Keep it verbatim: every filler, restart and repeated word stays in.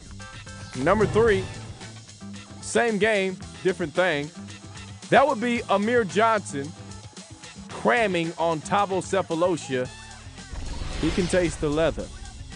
Number three, same game, different thing. That would be Amir Johnson cramming on Thabo Sefolosha. He can taste the leather.